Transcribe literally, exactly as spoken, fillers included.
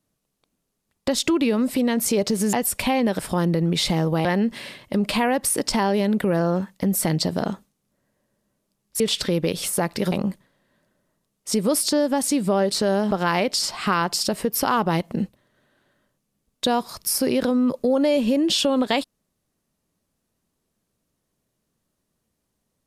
Das Studium finanzierte sie als Kellnerin Michelle Whalen im Carib's Italian Grill in Centerville. Zielstrebig, sagt ihre. Sie wusste, was sie wollte, bereit, hart dafür zu arbeiten. Doch zu ihrem ohnehin schon recht